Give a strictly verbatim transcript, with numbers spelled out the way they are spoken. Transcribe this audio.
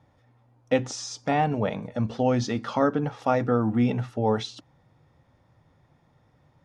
Its span wing employs a carbon fiber reinforced